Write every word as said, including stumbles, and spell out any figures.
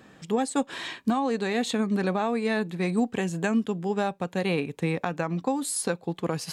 užduosiu. Na, o laidoje šiandien dalyvauja dviejų prezidentų buvę patarėjai. Tai Adamkaus, kultūros